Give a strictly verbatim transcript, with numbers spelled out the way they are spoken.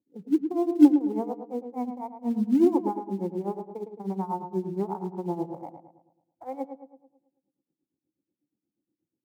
If you came with a real estate transaction, you have nothing to real estate terminology you're unfamiliar with. Ernest